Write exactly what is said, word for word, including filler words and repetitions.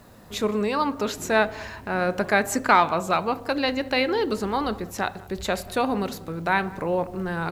чорнилом, тож це е, така цікава забавка для дітей. Ну і, безумовно, під, ця, під час цього ми розповідаємо про е,